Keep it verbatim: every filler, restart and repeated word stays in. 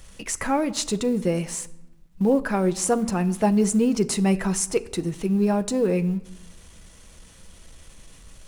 Takes courage to do this. More courage sometimes than is needed to make us stick to the thing we are doing.